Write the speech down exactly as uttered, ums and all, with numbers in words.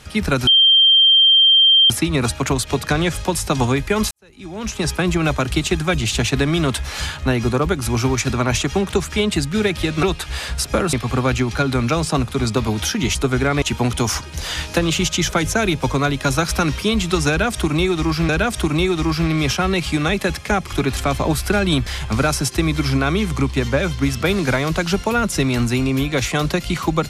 Tradycyjnie rozpoczął spotkanie w podstawowej piątce i łącznie spędził na parkiecie dwadzieścia siedem minut. Na jego dorobek złożyło się dwanaście punktów, pięć zbiórek, jeden rzut. Spurs poprowadził Keldon Johnson, który zdobył trzydzieści do wygranej punktów. Tenisiści Szwajcarii pokonali Kazachstan pięć do zera w turnieju drużyn w turnieju drużyn mieszanych United Cup, który trwa w Australii. Wraz z tymi drużynami w grupie B w Brisbane grają także Polacy, m.in. Iga Świątek i Hubert